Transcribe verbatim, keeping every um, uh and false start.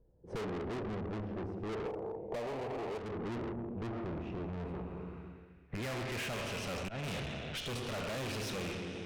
Целью жизни высшей сферы, кого-то этот мир высший музык. Я утешался сознанием, что страдаю за своих